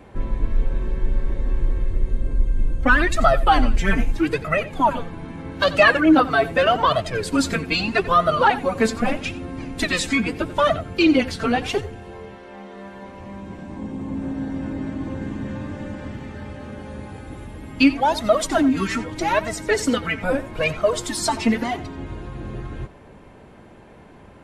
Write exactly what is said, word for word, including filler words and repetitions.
Prior to my final journey through the Great Portal, a gathering of my fellow monitors was convened upon the Lightworkers Cratch to distribute the final index collection. It was most unusual to have this vessel of rebirth play host to such an event.